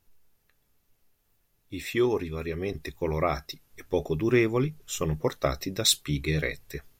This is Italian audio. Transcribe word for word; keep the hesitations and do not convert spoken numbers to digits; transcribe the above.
I fiori variamente colorati e poco durevoli sono portati da spighe erette.